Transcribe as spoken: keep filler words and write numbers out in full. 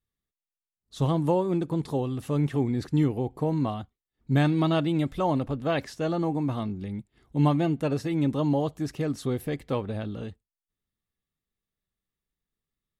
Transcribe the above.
Så han var under kontroll för en kronisk njuråkomma, men man hade inga planer på att verkställa någon behandling och man väntade sig ingen dramatisk hälsoeffekt av det heller.